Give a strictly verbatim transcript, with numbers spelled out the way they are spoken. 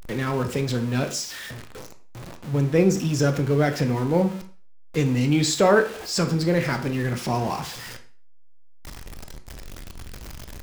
right now where things are nuts. When things ease up and go back to normal, and then you start, something's going to happen. You're going to fall off.